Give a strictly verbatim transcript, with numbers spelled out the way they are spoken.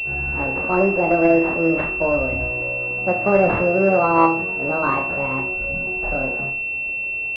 and twenty generations forward. Look for this new law in the live chat.